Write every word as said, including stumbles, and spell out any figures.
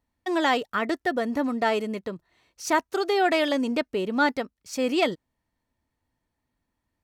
ങ്ങളായി അടുത്ത ബന്ധമുണ്ടായിരുന്നിട്ടും ശത്രുതയോടെയുള്ള നിൻറെ പെരുമാറ്റം ശരിയല്ല.